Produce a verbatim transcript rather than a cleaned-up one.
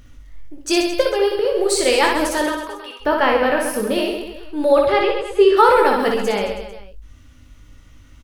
ଯେତେବେଳେ ବି ମୁଁ ଶ୍ରେୟା ଘୋଷାଲଙ୍କ ଗୀତ ଗାଇବାର ଶୁଣେ, ମୋ ଠାରେ ଶିହରଣ ଭରିଯାଏ।